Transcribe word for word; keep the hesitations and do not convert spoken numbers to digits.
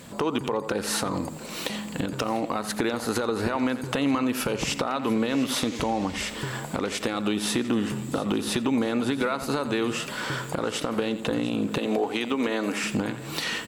de proteção. Então, as crianças elas realmente têm manifestado menos sintomas, elas têm adoecido, adoecido menos e, graças a Deus, elas também têm, têm morrido menos, né?